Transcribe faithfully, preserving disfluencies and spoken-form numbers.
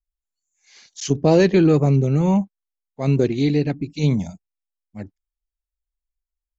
Su padre lo abandonó cuando Ariel era pequeño.